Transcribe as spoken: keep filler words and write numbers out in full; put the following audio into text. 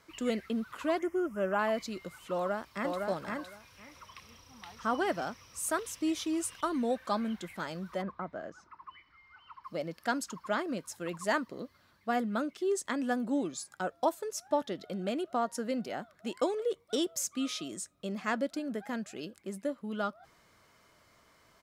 to an incredible variety of flora and fauna. However, some species are more common to find than others. When it comes to primates, for example, while monkeys and langurs are often spotted in many parts of India, the only ape species inhabiting the country is the hoolak.